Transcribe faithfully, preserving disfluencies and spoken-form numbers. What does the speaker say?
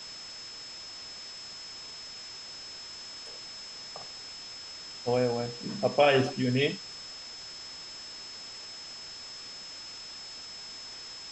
Ouais, ouais. Papa a espionné.